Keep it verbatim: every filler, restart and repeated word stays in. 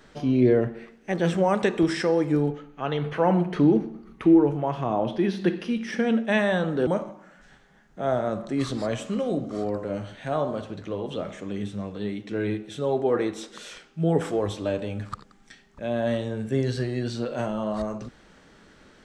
here. I just wanted to show you an impromptu tour of my house. This is the kitchen, and uh, this is my snowboard uh, helmet with gloves. Actually, it's not literally snowboard, it's more for sledding. And this is uh,